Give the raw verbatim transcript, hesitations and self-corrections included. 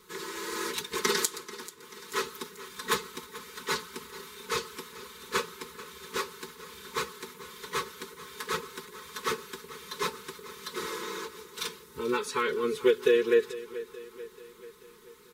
And that's how it runs with the lid.